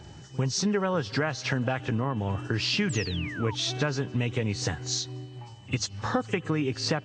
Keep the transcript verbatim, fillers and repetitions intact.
When Cinderella's dress turned back to normal, her shoe didn't, which doesn't make any sense. It's perfectly acceptable